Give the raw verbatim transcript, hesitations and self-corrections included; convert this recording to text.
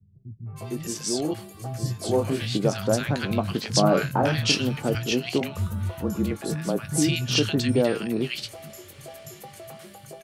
ist es so, wie groß die Sache sein kann. Ihr macht jetzt mal einen Schritt in die falsche Richtung und ihr müsst jetzt mal zehn Schritte wieder in die Richtung.